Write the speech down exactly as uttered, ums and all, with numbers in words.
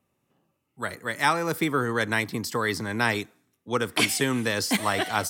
Right, right. Allie Lefevre, who read nineteen stories in a night, would have consumed this like a